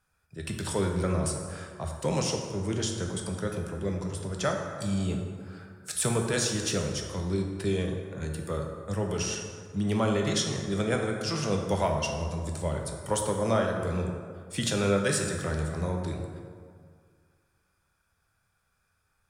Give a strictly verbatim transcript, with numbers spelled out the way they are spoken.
які підходять для нас, а в тому, щоб вирішити якусь конкретну проблему користувача. І в цьому теж є челендж, коли ти типу, робиш мінімальне рішення, і я не кажу, що воно погано, що воно там відвалюється. Просто вона якби, ну, фіча не на десять екранів, а на один.